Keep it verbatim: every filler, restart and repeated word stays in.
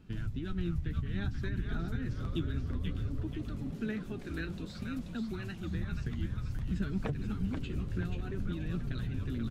creativamente qué hacer cada vez. Y bueno, porque es un poquito complejo tener doscientas buenas ideas seguidas. Y sabemos que tenemos mucho y hemos creado varios videos que a la gente le